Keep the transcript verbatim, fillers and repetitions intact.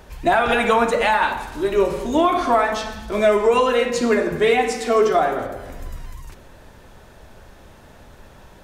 Now we're going to go into abs. We're going to do a floor crunch, and we're going to roll it into an advanced toe driver.